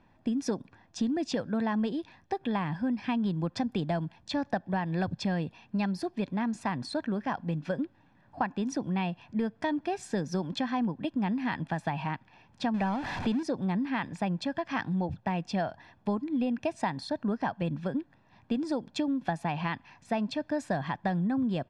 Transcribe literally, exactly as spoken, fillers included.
tín dụng chín mươi triệu đô la Mỹ, tức là hơn hai nghìn một trăm tỷ đồng cho tập đoàn Lộc Trời nhằm giúp Việt Nam sản xuất lúa gạo bền vững. Khoản tín dụng này được cam kết sử dụng cho hai mục đích ngắn hạn và dài hạn. Trong đó, tín dụng ngắn hạn dành cho các hạng mục tài trợ vốn liên kết sản xuất lúa gạo bền vững. Tín dụng chung và dài hạn dành cho cơ sở hạ tầng nông nghiệp